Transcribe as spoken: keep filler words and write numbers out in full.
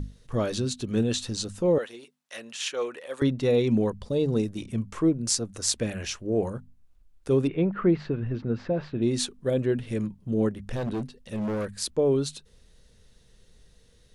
Prizes diminished his authority and showed every day more plainly the imprudence of the Spanish War, though the increase of his necessities rendered him more dependent and more exposed